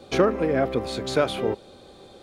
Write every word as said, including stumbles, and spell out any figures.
Shortly after the successful